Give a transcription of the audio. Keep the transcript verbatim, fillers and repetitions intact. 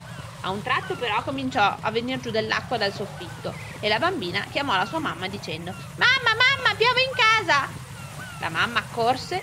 A un tratto però cominciò a venire giù dell'acqua dal soffitto e la bambina chiamò la sua mamma dicendo: «Mamma, mamma, piove in casa!» La mamma accorse